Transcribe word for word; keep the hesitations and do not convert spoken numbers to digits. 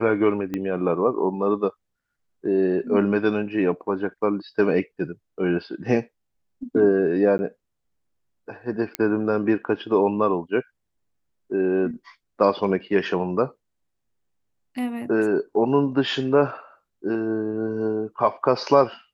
sefer görmediğim yerler var. Onları da e, ölmeden önce yapılacaklar listeme ekledim. Öyle söyleyeyim. E, yani hedeflerimden birkaçı da onlar olacak. E, daha sonraki yaşamımda. Evet. E, onun dışında e, Kafkaslar